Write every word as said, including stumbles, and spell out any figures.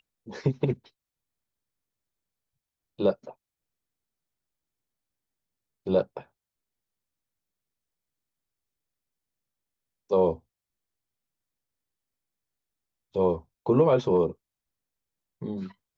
لا. لا. اه. اه كلهم عيال صغيرة. مم.